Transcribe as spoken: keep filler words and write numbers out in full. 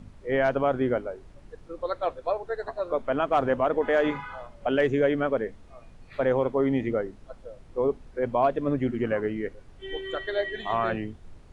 ਇਹ ਐਤਵਾਰ ਦੀ ਗੱਲ ਆ ਜੀ। ਪਹਿਲਾਂ ਘਰ ਦੇ ਬਾਹਰ ਕੁੱਟਿਆ? ਪਹਿਲਾਂ ਘਰ ਦੇ ਬਾਹਰ ਕੁੱਟਿਆ ਜੀ, ਇਕੱਲਾ ਹੀ ਸੀਗਾ ਜੀ ਮੈਂ ਘਰੇ, ਘਰੇ ਹੋਰ ਕੋਈ ਨਹੀਂ ਸੀਗਾ ਜੀ। ਤੇ ਬਾਅਦ ਚ ਮੈਨੂੰ ਜੀਟੂ ਚ ਲੈ ਗਈ ਇਹ। ਚੱਕ ਕੇ ਲੈ ਗਈ? ਹਾਂ ਜੀ।